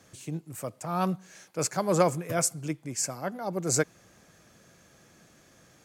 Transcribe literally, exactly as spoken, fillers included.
hinten vertan. Das kann man so auf den ersten Blick nicht sagen, aber das